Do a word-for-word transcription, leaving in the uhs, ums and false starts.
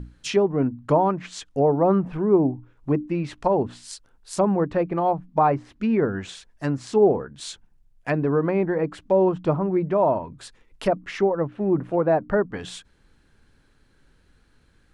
children gone or run through with these posts. Some were taken off by spears and swords, and the remainder exposed to hungry dogs, kept short of food for that purpose.